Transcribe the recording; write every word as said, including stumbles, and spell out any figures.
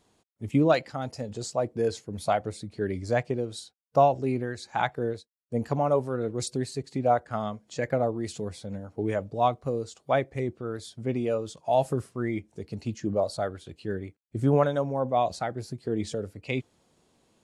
If you like content just like this from cybersecurity executives, thought leaders, hackers, then come on over to risk three sixty dot com, check out our resource center where we have blog posts, white papers, videos, all for free that can teach you about cybersecurity. If you want to know more about cybersecurity certification,